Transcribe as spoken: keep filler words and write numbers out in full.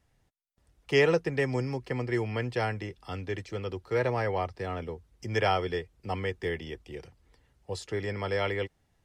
കേരളത്തിന്റെ മുൻ മുഖ്യമന്ത്രി ഉമ്മൻചാണ്ടി അന്തരിച്ചു എന്ന ദുഃഖകരമായ വാർത്തയാണല്ലോ ഇന്ന് രാവിലെ നമ്മെ തേടിയെത്തിയത്. ഓസ്ട്രേലിയൻ മലയാളികൾ